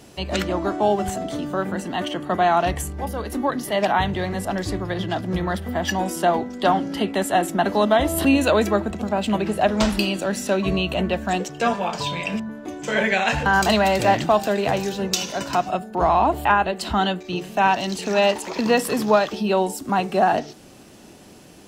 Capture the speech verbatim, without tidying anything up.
Make a yogurt bowl with some kefir for some extra probiotics. Also, it's important to say that I'm doing this under supervision of numerous professionals, so don't take this as medical advice. Please always work with a professional because everyone's needs are so unique and different. Don't wash me. Swear to God. Um, anyways, at twelve thirty, I usually make a cup of broth, add a ton of beef fat into it. This is what heals my gut.